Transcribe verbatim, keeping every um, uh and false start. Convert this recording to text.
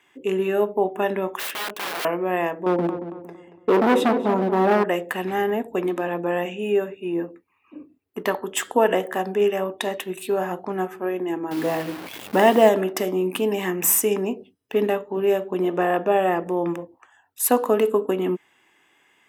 iliyopo upande wa kushoto wa barabara ya Bombo. Endesha kwa angalau dakika nane kwenye barabara hiyo hiyo. Itakuchukua dakika mbili au tatu ikiwa hakuna foleni ya magari. Baada ya mita nyingine hamsini, pinda kulia kwenye barabara ya Bombo. Soko liko kwenye